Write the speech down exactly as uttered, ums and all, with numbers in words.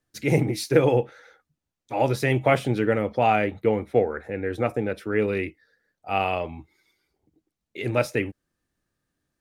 game, he's still all the same questions are going to apply going forward. And there's nothing that's really, um, unless they